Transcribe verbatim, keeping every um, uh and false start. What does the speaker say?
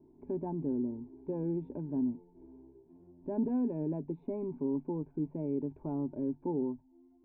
co Dandolo, Doge of Venice. Dandolo led the shameful Fourth Crusade of twelve oh four,